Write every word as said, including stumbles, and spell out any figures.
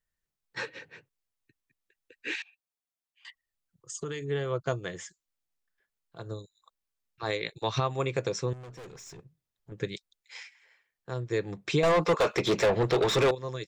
それぐらいわかんないです。あの、はい、もうハーモニカとかそんな程度っすよ。ほんとに。なんで、もうピアノとかって聞いたらほんと恐れおののい